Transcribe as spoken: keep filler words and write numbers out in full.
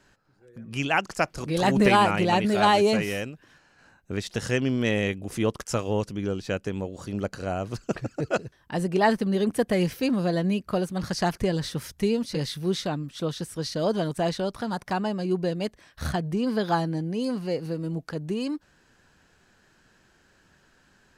גלעד קצת טרוט עיניים, אני חייב לציין. ושתיכם עם גופיות קצרות, בגלל שאתם ערוכים לקרב. אז גלעד, אתם נראים קצת עייפים, אבל אני כל הזמן חשבתי על השופטים שישבו שם שלוש עשרה שעות, ואני רוצה לשאול אתכם עד כמה הם היו באמת חדים ורעננים ו- וממוקדים.